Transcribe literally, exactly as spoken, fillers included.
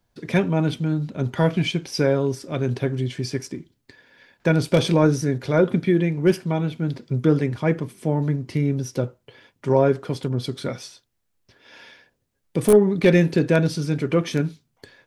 account management, and partnership sales at Integrity three sixty. Dennis specializes in cloud computing, risk management, and building high-performing teams that drive customer success. Before we get into Dennis's introduction,